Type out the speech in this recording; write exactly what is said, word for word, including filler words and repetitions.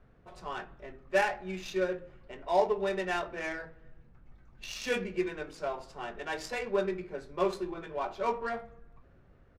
time. And that you should, and all the women out there should be giving themselves time. And I say women because mostly women watch Oprah.